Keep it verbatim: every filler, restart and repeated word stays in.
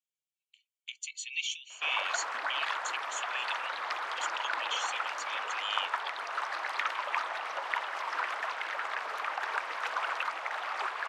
At its initial phase, Romantic Sweden was published seven times a year.